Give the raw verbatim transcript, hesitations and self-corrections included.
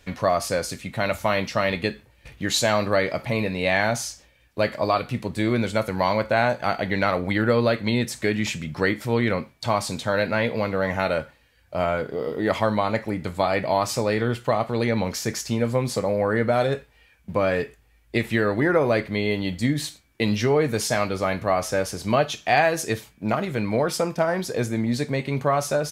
process. If you kind of find trying to get your sound right a pain in the ass, like a lot of people do, and there's nothing wrong with that. I, you're not a weirdo like me. It's good. You should be grateful. You don't toss and turn at night wondering how to uh, harmonically divide oscillators properly among sixteen of them, so don't worry about it. But if you're a weirdo like me and you do enjoy the sound design process as much as, if not even more sometimes, as the music making process,